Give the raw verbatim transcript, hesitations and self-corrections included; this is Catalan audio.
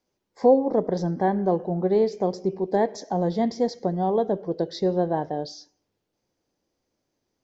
Fou representant del Congrés dels Diputats a l'Agència Espanyola de Protecció de Dades.